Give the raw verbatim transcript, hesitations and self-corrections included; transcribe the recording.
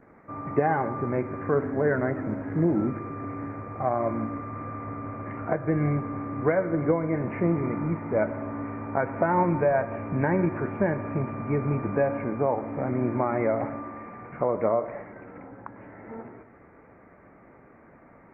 down to make the first layer nice and smooth. Um, I've been, rather than going in and changing the E-steps, I've found that ninety percent seems to give me the best results. I mean, my, uh, hello dog.